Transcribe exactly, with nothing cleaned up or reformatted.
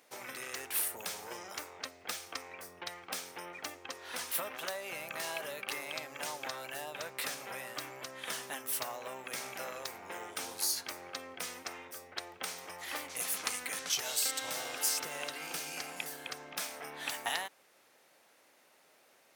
wounded fool for playing at a game no one ever can win and following the rules. If we could just hold steady and